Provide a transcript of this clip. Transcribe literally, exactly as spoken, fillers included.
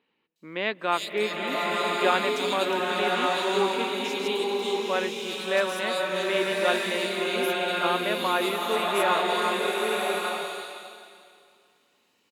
मैं गाके गी जाने थमां रोकने दी कोशश कीती, पर जिसलै उ'नें मेरी गल्ल नेईं सुनी तां में मायूस होई गेआ।